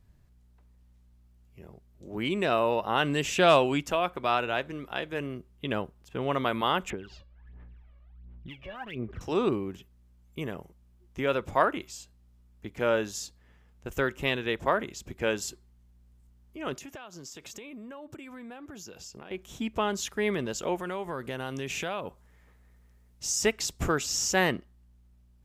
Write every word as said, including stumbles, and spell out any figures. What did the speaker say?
you know, we know on this show, we talk about it. I've been, I've been, you know, it's been one of my mantras. You got to include, you know, the other parties, because the third candidate parties, because, you know, in two thousand sixteen, nobody remembers this. And I keep on screaming this over and over again on this show. six percent